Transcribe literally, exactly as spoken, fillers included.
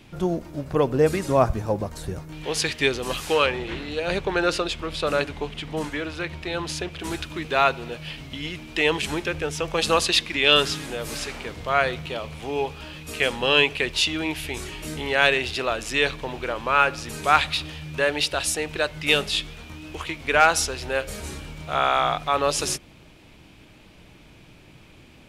Um problema enorme, Raul Maxwell. Com certeza, Marconi. E a recomendação dos profissionais do Corpo de Bombeiros é que tenhamos sempre muito cuidado, né? E tenhamos muita atenção com as nossas crianças, né? Você que é pai, que é avô, que é mãe, que é tio, enfim, em áreas de lazer como gramados e parques, devem estar sempre atentos, porque graças, né, a, a nossa